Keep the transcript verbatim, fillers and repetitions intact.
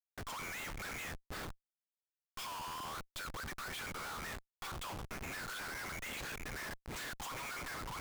คนในยุคนั้นเนี่ยพอเจอเปิด depression ไปแล้วเนี่ยพอจบเนี่ยสถานการณ์มันดีขึ้นนะคนตรงนั้นกลายเป็นคน